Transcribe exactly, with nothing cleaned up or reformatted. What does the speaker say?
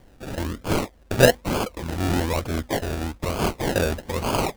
That is what they call that.